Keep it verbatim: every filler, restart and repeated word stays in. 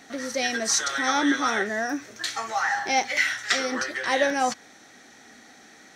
His name is Tom Harner, and, and I don't know